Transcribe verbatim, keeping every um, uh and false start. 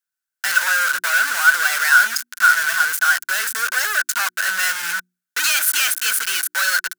and oil at the bottom, or other way around. Can't remember how the science works. Is it oil at the top and then... Yes, yes, yes, it is. Oil at the